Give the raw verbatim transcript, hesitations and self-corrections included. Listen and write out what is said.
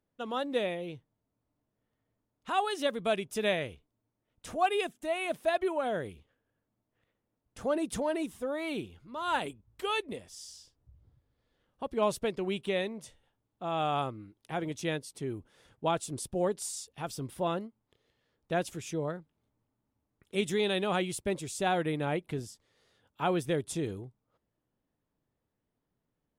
On a Monday. How is everybody today? twentieth day of February, twenty twenty-three. My goodness. Hope you all spent the weekend um, having a chance to watch some sports, have some fun. That's for sure. Adrian, I know how you spent your Saturday night because I was there too.